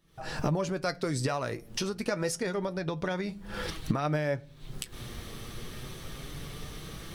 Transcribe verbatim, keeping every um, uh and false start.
A môžeme takto ísť ďalej. Čo sa týka mestskej hromadnej dopravy, máme